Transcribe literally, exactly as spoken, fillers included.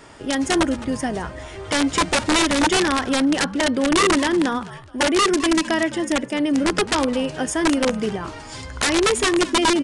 यांचा मृत्यू झाला. त्यांची पत्नी रंजना यांनी आपल्या दोन्ही मुलांना वडील हृदयविकाराच्या झटक्याने मृत पावले असा निरोप दिला. आईने सांगितलेली